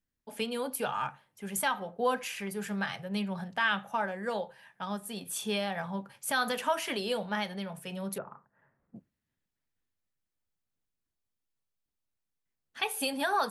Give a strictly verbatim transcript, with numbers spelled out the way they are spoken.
肥牛卷儿，就是下火锅吃，就是买的那种很大块儿的肉，然后自己切，然后像在超市里也有卖的那种肥牛卷儿，还行，挺好